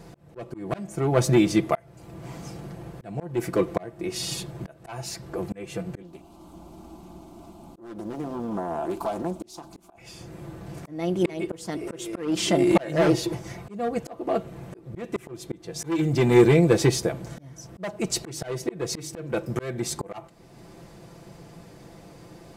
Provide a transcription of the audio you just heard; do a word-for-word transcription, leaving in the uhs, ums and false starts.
What we went through was the easy part. The more difficult part is the task of nation building, where the minimum uh, requirement is sacrifice. ninety-nine percent perspiration. Yes. You know, we talk about beautiful speeches, re-engineering the system. Yes. But it's precisely the system that bred this corrupt